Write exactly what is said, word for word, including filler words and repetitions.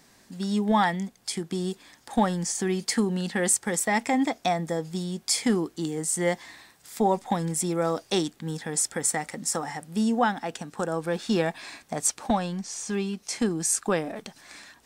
V one to be zero point three two meters per second, and the V two is four point zero eight meters per second. So I have V one I can put over here. That's zero point three two squared.